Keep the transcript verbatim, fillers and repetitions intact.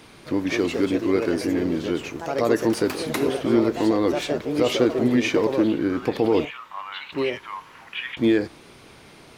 Mówi się o zbiorniku retencyjnym jest rzeczą. Parę koncepcji, po prostu wykonano się. Zawsze mówi się o tym po powoli. Nie. Nie.